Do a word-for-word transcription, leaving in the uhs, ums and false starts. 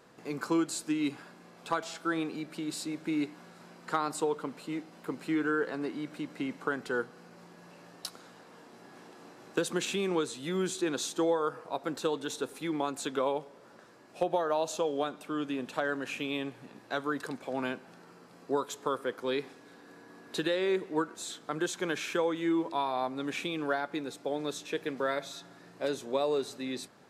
Includes the touchscreen E P C P console compu computer and the E P P printer. This machine was used in a store up until just a few months ago. Hobart also went through the entire machine. Every component works perfectly. Today we're, I'm just going to show you um, the machine wrapping this boneless chicken breast as well as these